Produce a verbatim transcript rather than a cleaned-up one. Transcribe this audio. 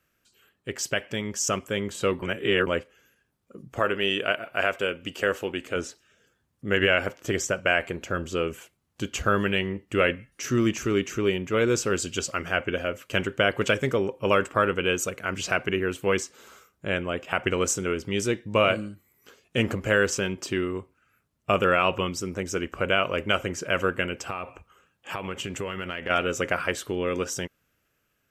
expecting something so air like part of me I, I have to be careful because maybe I have to take a step back in terms of determining, do I truly truly truly enjoy this, or is it just I'm happy to have Kendrick back, which I think a, a large part of it is like I'm just happy to hear his voice and like happy to listen to his music, but mm. in comparison to other albums and things that he put out, like nothing's ever going to top how much enjoyment I got as like a high schooler listening